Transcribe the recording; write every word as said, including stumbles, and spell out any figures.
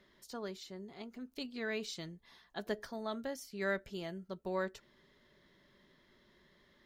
installation and configuration of the Columbus European Laboratory.